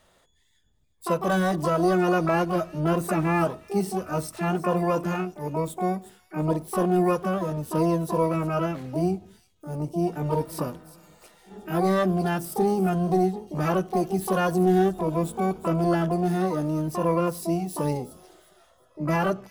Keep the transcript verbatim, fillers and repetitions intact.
सत्रह है जालियांवाला बाग नरसंहार किस स्थान पर हुआ था? तो दोस्तों अमृतसर में हुआ था, यानी सही आंसर होगा हमारा बी यानी कि अमृतसर। आगे है मीनाक्षी मंदिर भारत के किस राज्य में है? तो दोस्तों तमिलनाडु में है, यानी आंसर होगा सी सही। भारत